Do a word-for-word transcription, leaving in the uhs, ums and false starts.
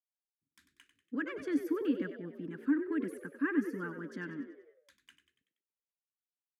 Waɗancan su ne dabbobi na farko da suka fara zuwa wajen.